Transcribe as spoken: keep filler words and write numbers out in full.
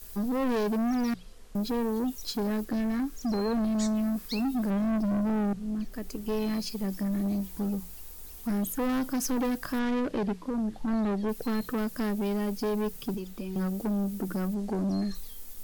Obuli erimu njeru, kiragala, bbulu n'emmyufu nga langi enjeru mu makkati g'eya kiragala ne bbulu. Wansi w'akasolya kaayo eriko omukondo ogukwatwako abeera agyebikkiridde nga gwo muddugavu gwonna.